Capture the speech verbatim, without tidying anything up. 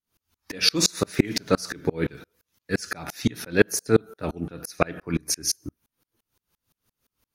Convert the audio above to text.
Der Schuss verfehlte das Gebäude, es gab vier Verletzte, darunter zwei Polizisten.